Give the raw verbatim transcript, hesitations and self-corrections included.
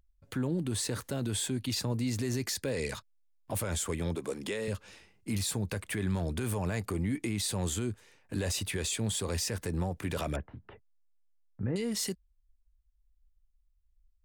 Appelons de certains de ceux qui s'en disent les experts. Enfin, soyons de bonne guerre, ils sont actuellement devant l'inconnu et sans eux, la situation serait certainement plus dramatique. Mais c'est